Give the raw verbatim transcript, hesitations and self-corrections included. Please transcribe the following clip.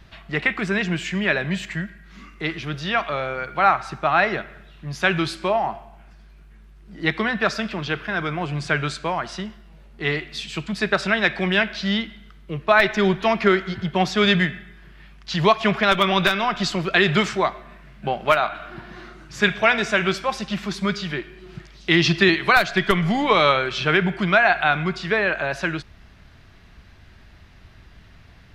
Il y a quelques années, je me suis mis à la muscu, et je veux dire, euh, voilà, c'est pareil, une salle de sport. Il y a combien de personnes qui ont déjà pris un abonnement dans une salle de sport ici? Et sur toutes ces personnes-là, il y en a combien qui n'ont pas été autant qu'ils pensaient au début? Qui voient qui ont pris un abonnement d'un an et qui sont allés deux fois. Bon, voilà. C'est le problème des salles de sport, c'est qu'il faut se motiver. Et j'étais, voilà, j'étais comme vous, euh, j'avais beaucoup de mal à, à me motiver à la salle de sport.